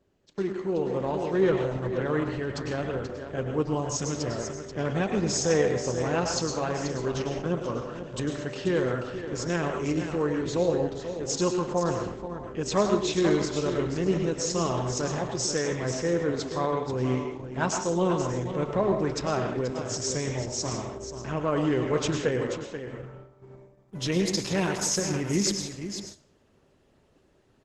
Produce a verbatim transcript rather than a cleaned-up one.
It's pretty cool that all three of them are buried here together at Woodlawn Cemetery, and I'm happy to say that the last surviving original member, Duke Fakir, is now eighty-four years old and still performing. It's hard to choose, but of the many hit songs, I'd have to say my favorite is probably Ask the Lonely, but probably tied with It's the Same Old Song. How about you? What's your favorite? James Takat sent me these